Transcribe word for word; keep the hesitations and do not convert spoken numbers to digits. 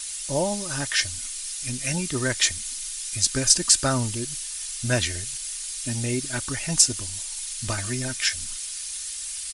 All action in any direction is best expounded, measured, and made apprehensible by reaction.